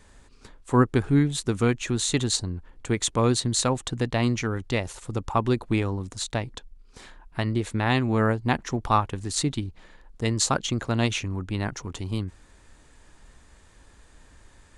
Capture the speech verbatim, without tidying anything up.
For it behooves the virtuous citizen to expose himself to the danger of death for the public weal of the state. And if man were a natural part of the city, then such inclination would be natural to him.